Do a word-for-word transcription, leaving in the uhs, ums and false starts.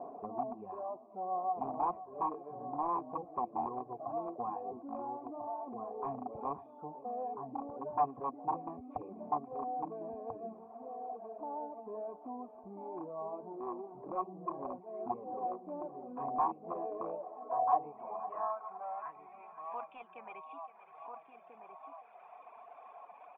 via in bassa nato per loro pasquale al rosso al Sandrotina Sandrotina Donna del cielo alégrate, aleluya porque el que mereciste porque el que mereciste